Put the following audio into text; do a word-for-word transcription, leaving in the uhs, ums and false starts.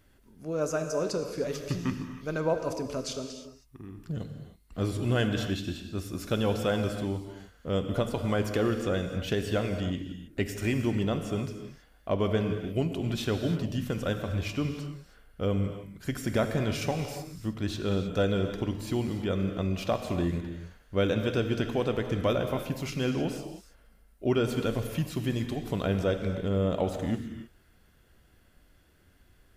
wo er sein sollte für H P, wenn er überhaupt auf dem Platz stand. Ja, also es ist unheimlich wichtig. Das, es kann ja auch sein, dass du, äh, du kannst auch Myles Garrett sein und Chase Young, die extrem dominant sind, aber wenn rund um dich herum die Defense einfach nicht stimmt, ähm, kriegst du gar keine Chance, wirklich äh, deine Produktion irgendwie an, an den Start zu legen. Weil entweder wird der Quarterback den Ball einfach viel zu schnell los oder es wird einfach viel zu wenig Druck von allen Seiten äh, ausgeübt.